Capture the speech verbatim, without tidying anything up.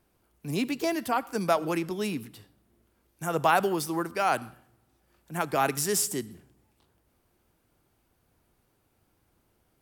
And he began to talk to them about what he believed, and how the Bible was the Word of God, and how God existed.